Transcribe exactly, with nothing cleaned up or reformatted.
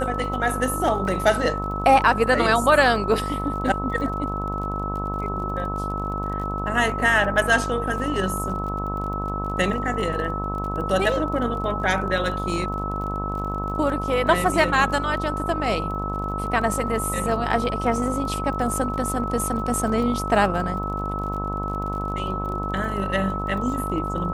você vai ter que tomar essa decisão, não tem que fazer. É, a vida é não isso. é um morango. Ai, cara, mas eu acho que eu vou fazer isso. Sem brincadeira. Eu tô Sim. até procurando o contato dela aqui. Porque não Ai, fazer amiga. nada não adianta também. Ficar nessa indecisão, é. que às vezes a gente fica pensando, pensando, pensando, pensando, e a gente trava, né? Sim. Ah, é, é muito difícil. Não